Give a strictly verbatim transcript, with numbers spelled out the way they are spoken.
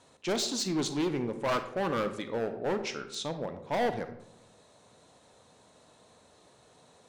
Just as he was leaving the far corner of the old orchard, someone called him.